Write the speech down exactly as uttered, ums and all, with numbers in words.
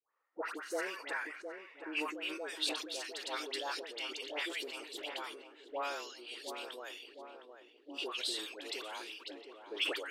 Deep dive. You will be immersed to document everything he's been doing while he has been away. He will soon be right.